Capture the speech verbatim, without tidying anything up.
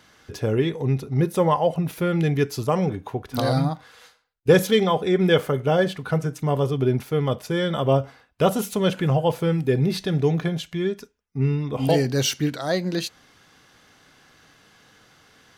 Terry und Midsommar auch ein Film, den wir zusammen geguckt haben. Ja. Deswegen auch eben der Vergleich, du kannst jetzt mal was über den Film erzählen, aber das ist zum Beispiel ein Horrorfilm, der nicht im Dunkeln spielt. Nee, der spielt eigentlich